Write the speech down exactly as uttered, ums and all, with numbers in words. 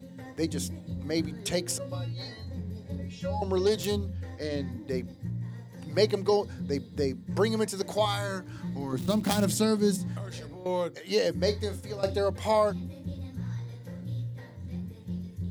they just maybe take somebody in, they show them religion, and they make them go, they, they bring them into the choir or some kind of service. Board. Yeah, make them feel like they're a part.